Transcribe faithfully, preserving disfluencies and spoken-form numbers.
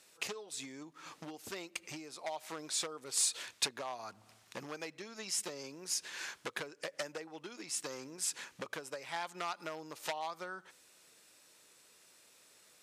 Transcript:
kills you will think he is offering service to God. And when they do these things, because and they will do these things because they have not known the Father